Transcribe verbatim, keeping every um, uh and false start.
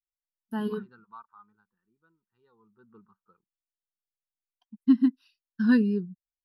دي طيب. الوحيدة اللي باعرف أعملها تقريبًا، هي والبيض بالبسطرمة. طيب.